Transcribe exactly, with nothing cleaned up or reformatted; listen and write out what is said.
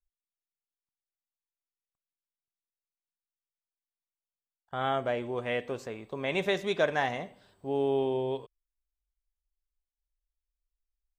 हाँ भाई वो है तो सही, तो मैनिफेस्ट भी करना है वो।